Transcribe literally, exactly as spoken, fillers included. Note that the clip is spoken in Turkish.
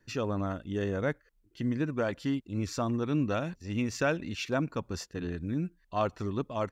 dış alana yayarak kim bilir belki insanların da zihinsel işlem kapasitelerinin artırılıp art